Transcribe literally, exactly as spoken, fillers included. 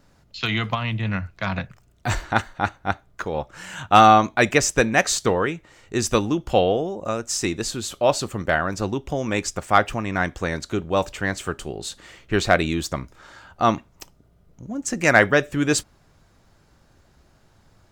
So you're buying dinner. Got it. Cool. Um, I guess the next story is the loophole. Uh, let's see. This was also from Barron's. A loophole makes the five twenty-nine plans good wealth transfer tools. Here's how to use them. Um, once again, I read through this.